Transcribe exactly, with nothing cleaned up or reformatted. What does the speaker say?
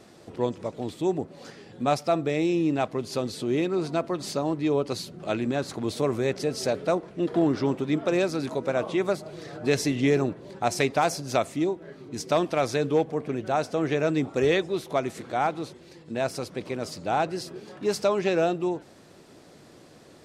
Pronto para consumo, mas também na produção de suínos e na produção de outros alimentos como sorvetes, etcétera. Então, um conjunto de empresas e cooperativas decidiram aceitar esse desafio, estão trazendo oportunidades, estão gerando empregos qualificados nessas pequenas cidades e estão gerando